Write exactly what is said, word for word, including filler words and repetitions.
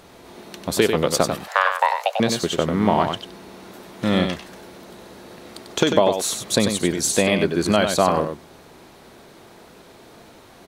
I'll see if I've got something. This, which I might. Yeah. Two bolts seems to be the standard. There's no sign of